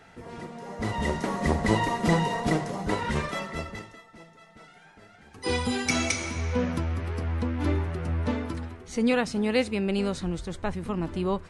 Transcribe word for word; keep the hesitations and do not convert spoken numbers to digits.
Señoras, señores, bienvenidos a nuestro espacio informativo